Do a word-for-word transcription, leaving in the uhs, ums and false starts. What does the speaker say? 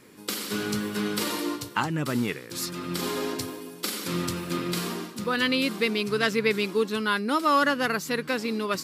Anna Banyeres. Bona nit, benvingudes i benvinguts a una nova hora de recerques i innovació.